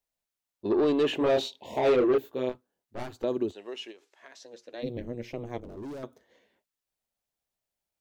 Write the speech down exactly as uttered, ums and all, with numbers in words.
L'ui Nishmas Chaya Rivka Bas David, was the anniversary of passing us today. May her neshama have an aliyah.